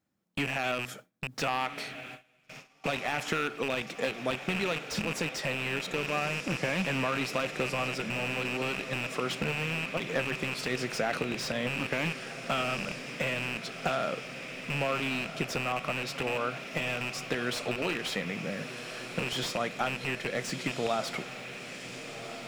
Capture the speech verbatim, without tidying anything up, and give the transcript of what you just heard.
you have Doc, like after like like maybe like let's say ten years go by, okay, and Marty's life goes on as it normally would in the first movie. Like everything stays exactly the same. Okay. Um, and uh, Marty gets a knock on his door, and there's a lawyer standing there. It was just like, I'm here to execute the last